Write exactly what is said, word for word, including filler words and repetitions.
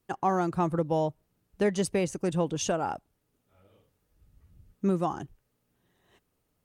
are uncomfortable. They're just basically told to shut up. Move on.